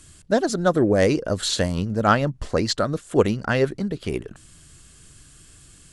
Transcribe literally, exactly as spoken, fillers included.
That is another way of saying that I am placed on the footing I have indicated.